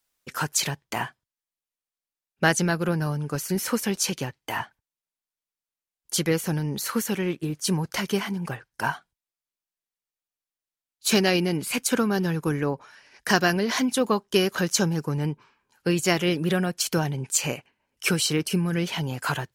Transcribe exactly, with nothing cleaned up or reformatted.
거칠었다. 마지막으로 넣은 것은 소설책이었다. 집에서는 소설을 읽지 못하게 하는 걸까? 최나이는 새초롬한 얼굴로 가방을 한쪽 어깨에 걸쳐 메고는 의자를 밀어넣지도 않은 채 교실 뒷문을 향해 걸었다.